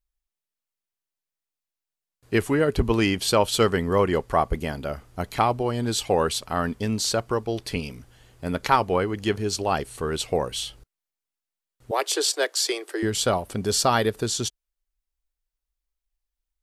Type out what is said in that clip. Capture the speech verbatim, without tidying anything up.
If we are to believe self-serving rodeo propaganda, a cowboy and his horse are an inseparable team, and the cowboy would give his life for his horse. Watch this next scene for yourself and decide if this is